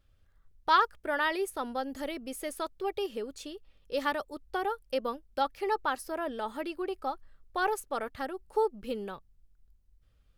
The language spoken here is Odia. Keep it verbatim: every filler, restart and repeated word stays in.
ପାକ୍ ପ୍ରଣାଳୀ ସମ୍ବନ୍ଧରେ ବିଶେଷତ୍ୱଟି ହେଉଛି, ଏହାର ଉତ୍ତର ଏବଂ ଦକ୍ଷିଣ ପାର୍ଶ୍ୱର ଲହଡ଼ିଗୁଡ଼ିକ ପରସ୍ପରଠାରୁ ଖୁବ୍ ଭିନ୍ନ ।